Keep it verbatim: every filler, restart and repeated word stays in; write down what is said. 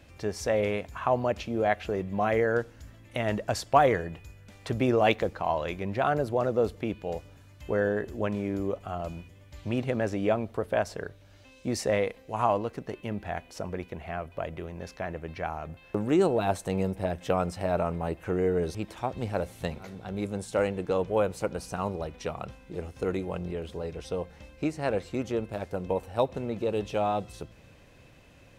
to say how much you actually admire and aspired to be like a colleague. And John is one of those people where when you um, meet him as a young professor, you say, wow, look at the impact somebody can have by doing this kind of a job. The real lasting impact John's had on my career is he taught me how to think. I'm, I'm even starting to go, boy, I'm starting to sound like John, you know, thirty-one years later. So he's had a huge impact on both helping me get a job,